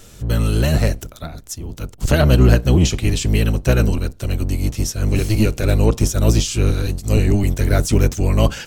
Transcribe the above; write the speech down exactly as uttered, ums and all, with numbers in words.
lehet ráció. Tehát felmerülhetne úgy is a kérdés, hogy miért nem a Telenor vette meg a Digit, hiszen, vagy a Digi a Telenort, hiszen az is egy nagyon jó integráció lett volna,